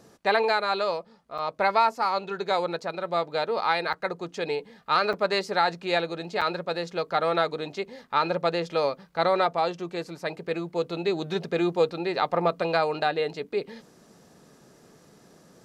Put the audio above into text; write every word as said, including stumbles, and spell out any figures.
తెలంగాణలో ప్రవాస ఆంధ్రుడిగా ఉన్న చంద్రబాబు గారు ఆయన అక్కడ కూర్చొని ఆంధ్రప్రదేశ్ రాజకీయాల గురించి, ఆంధ్రప్రదేశ్లో కరోనా గురించి, ఆంధ్రప్రదేశ్లో కరోనా పాజిటివ్ కేసుల సంఖ్య పెరిగిపోతుంది, ఉధృతి పెరిగిపోతుంది, అప్రమత్తంగా ఉండాలి అని చెప్పి